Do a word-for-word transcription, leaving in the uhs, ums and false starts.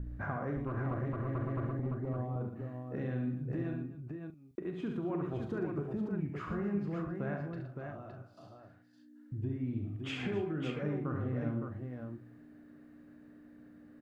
how Abraham hated God, and then then it's just a wonderful study. But then when you translate that to us, the children of Abraham